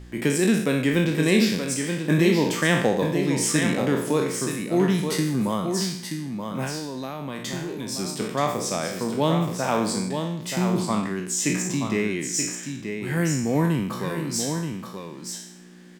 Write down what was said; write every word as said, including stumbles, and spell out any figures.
because it has been given to the nations, and they will trample the holy city underfoot for forty-two months. And I will allow my two witnesses to prophesy for one thousand two hundred sixty days, wearing mourning clothes.